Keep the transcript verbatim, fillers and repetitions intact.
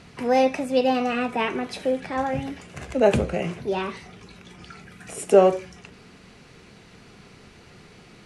Blue because we didn't add that much food coloring. Well, that's okay. Yeah. Still